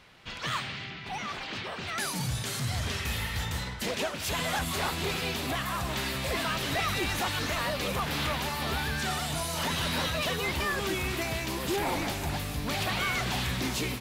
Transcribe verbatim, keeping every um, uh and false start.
Take your chance, you're healing now. My baby's on the level of wrong. Can you hear bleeding? We can't.